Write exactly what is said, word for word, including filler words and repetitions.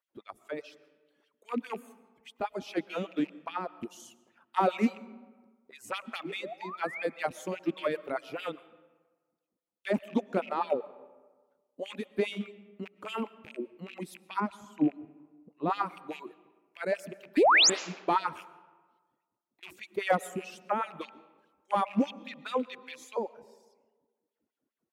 da festa, quando eu estava chegando em Patos, ali, exatamente nas mediações do Noé Trajano, perto do canal, onde tem um campo, um espaço largo, parece que tem um bar, eu fiquei assustado com a multidão de pessoas.